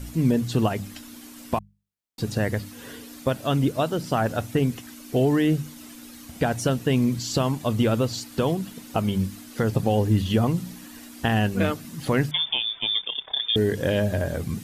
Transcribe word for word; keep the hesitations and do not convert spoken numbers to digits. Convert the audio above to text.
meant to like attackers. But on the other side, I think Ori got something some of the others don't. I mean, first of all, he's young, and yeah. for instance, um,